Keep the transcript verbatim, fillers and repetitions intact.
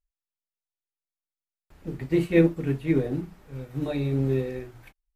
Gdy się urodziłem, w moim